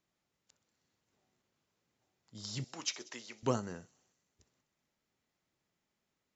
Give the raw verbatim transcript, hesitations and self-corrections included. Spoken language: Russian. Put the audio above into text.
ебучка ты ебаная